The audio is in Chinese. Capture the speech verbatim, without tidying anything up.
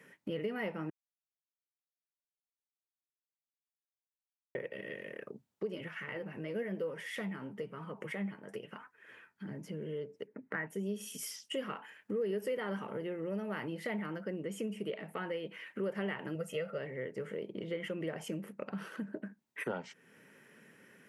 你另外一方面，呃，不仅是孩子吧，每个人都有擅长的地方和不擅长的地方，啊、呃，就是把自己最好，如果一个最大的好处就是，如果能把你擅长的和你的兴趣点放在，如果他俩能够结合，是就是人生比较幸福了。是啊。